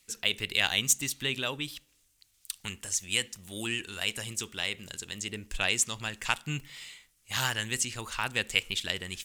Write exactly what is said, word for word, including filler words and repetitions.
das iPad Air eins Display, glaube ich. Und das wird wohl weiterhin so bleiben. Also wenn sie den Preis nochmal cutten, ja, dann wird sich auch hardware-technisch leider nicht